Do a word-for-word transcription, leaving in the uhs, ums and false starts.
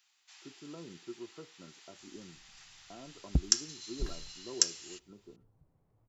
Cuchulainn took refreshments at the inn, and on leaving realized Loeg was missing.